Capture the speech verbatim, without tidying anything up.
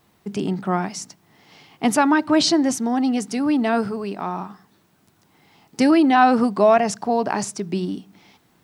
in Christ. And so my question this morning is, do we know who we are? Do we know who God has called us to be?